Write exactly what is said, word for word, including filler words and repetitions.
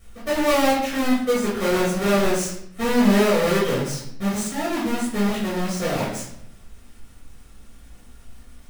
But they were all true physical as well as free moral agents, and decided these things for themselves.